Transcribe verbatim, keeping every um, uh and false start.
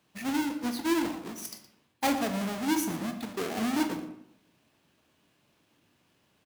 When it was realized, I had no reason to go on living.